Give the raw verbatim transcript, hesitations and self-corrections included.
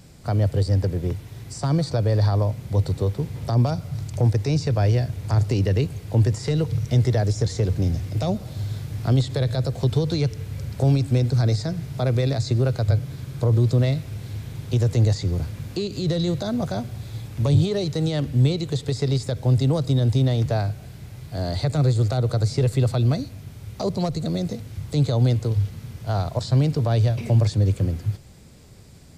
Kami apresenta bebê. Sames labele halo boto toto. Tamba competência bahia parte idade. Competência entidade terceira penina. Então, a minha espera kata kototo ia komitmen hanesan para bele assegura kata produto ne ita tem que assegurar. E ida liutan maka bahira itania médico especialista continua tinantina ita uh, retan resultado kata sira fila fal mai automaticamente tem que aumento uh, orçamento bahia compras medicamento.